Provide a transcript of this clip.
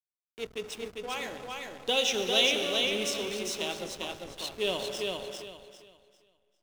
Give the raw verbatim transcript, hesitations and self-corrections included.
if it's required. Does your labor resources have the skills?